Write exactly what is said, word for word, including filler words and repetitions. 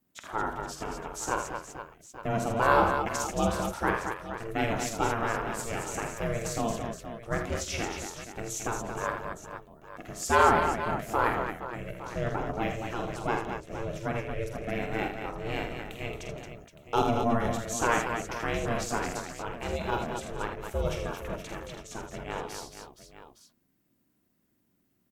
Target system set. There was a loud, explosive crack, and Vega spun around to see a Cytherian soldier grip his chest and stumble back. The Kasari had fired, made it clear by the way he held his weapon that he was ready to use the bayonet on the enemy that came to him. Other warriors beside him trained their sights, and the others were likely foolish enough to attempt something else.